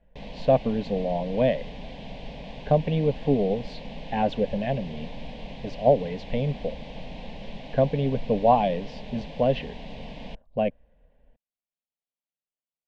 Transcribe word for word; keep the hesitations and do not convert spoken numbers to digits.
suffers a long way. Company with fools, as with an enemy, is always painful. Company with the wise is pleasure, like